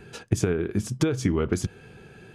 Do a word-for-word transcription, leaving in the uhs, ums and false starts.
it's a it's a dirty word, but it's a